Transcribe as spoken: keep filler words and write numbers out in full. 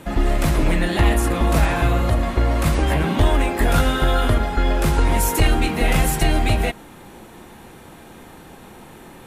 When the lights go out and the morning comes, you'll still be there, still be there.